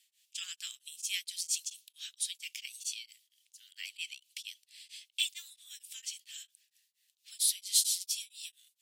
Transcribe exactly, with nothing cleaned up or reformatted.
抓到你现在就是心情不好，所以你在看一些什么哪一类的影片。哎，但我后来发现它会随着时间也